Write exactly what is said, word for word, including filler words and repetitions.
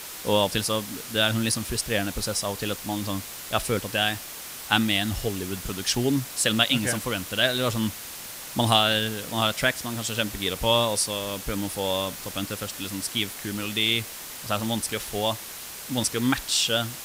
Og av og til så, det er en liksom frustrerende prosess av og til at man sånn, jeg har følt at jeg er med i en Hollywood-produksjon, selv om det er ingen okay. som forventer det. Eller sånn, man har, man har et track som man kanskje er kjempegira på, og så prøver man å få toppen til først liksom skrive kul melodi, og så er det sånn vanskelig å få, vanskelig å matche